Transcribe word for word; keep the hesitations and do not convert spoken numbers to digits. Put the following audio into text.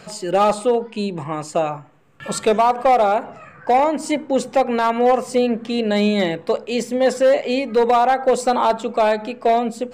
रासों की भाषा। उसके बाद कह रहा है कौन सी पुस्तक नामवर सिंह की नहीं है, तो इसमें से ही दोबारा क्वेश्चन आ चुका है कि कौन सी